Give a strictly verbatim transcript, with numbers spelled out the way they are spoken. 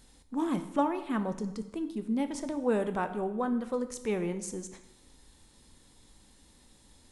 Why, Florrie Hamilton, to think you've never said a word about your wonderful experiences.